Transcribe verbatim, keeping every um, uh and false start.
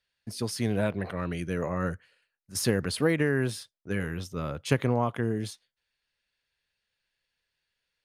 And still seeing it at McArmy, there are the Cerebus Raiders, there's the Chicken Walkers.